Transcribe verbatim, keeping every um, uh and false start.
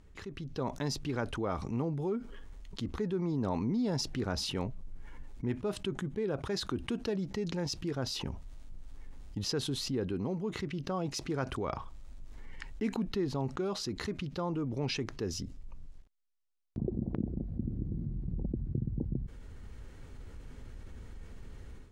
crépitants inspiratoires nombreux qui prédominent en mi-inspiration, mais peuvent occuper la presque totalité de l'inspiration. Ils s'associent à de nombreux crépitants expiratoires. Écoutez en chœur ces crépitants de bronchectasie.